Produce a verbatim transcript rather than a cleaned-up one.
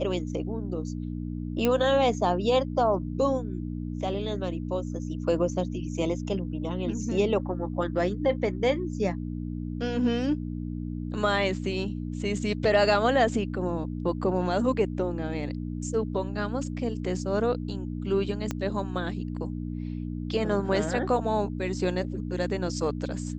pero en segundos. Y una vez abierto, ¡boom!, salen las mariposas y fuegos artificiales que iluminan el uh-huh. cielo, como cuando hay independencia. Uh-huh. Mae, sí, sí, sí, pero hagámoslo así, como, como más juguetón. A ver, supongamos que el tesoro incluye un espejo mágico que nos Ajá. muestra como versiones futuras de nosotras.